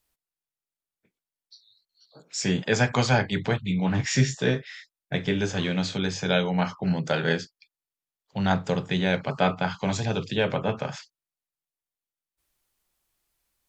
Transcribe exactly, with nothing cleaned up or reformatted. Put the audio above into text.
Sí, esas cosas aquí pues ninguna existe. Aquí el desayuno suele ser algo más como tal vez una tortilla de patatas. ¿Conoces la tortilla de patatas?